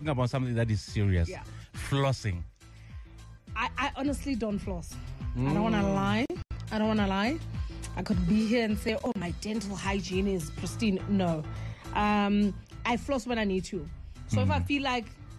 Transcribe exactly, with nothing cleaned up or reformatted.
about something that is serious. Yeah. Flossing. I, I honestly don't floss. Mm. I don't want to lie. I don't want to lie. I could be here and say, oh, my dental hygiene is pristine. No. Um, I floss when I need to. So mm. if I feel like